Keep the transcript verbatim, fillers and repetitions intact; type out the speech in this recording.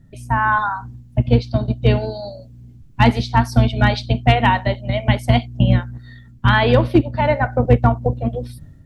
essa, essa questão de ter um, as estações mais temperadas, né? Mais certinha. Aí eu fico querendo aproveitar um pouquinho do